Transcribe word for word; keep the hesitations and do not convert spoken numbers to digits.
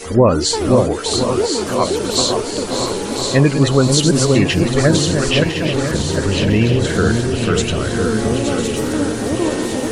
was the horse. And it was when Smith's agent Henry checked that his name was heard for the first time.